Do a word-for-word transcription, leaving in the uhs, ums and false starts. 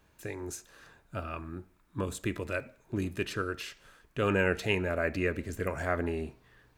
things. Um, most people that leave the church don't entertain that idea because they don't have any